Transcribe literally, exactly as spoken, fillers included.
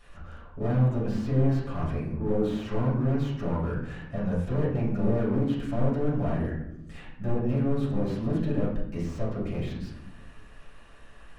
while the mysterious coughing rose stronger and stronger, and the threatening glare reached farther and wider, the Negro's voice lifted up its supplications.